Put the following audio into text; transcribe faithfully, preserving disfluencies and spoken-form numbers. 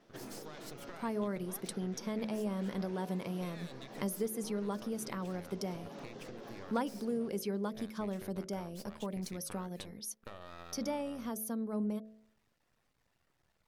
Priorities between ten a m and eleven a m, as this is your luckiest hour of the day. Light blue is your lucky color for the day, according to astrologers. Today has some romantic...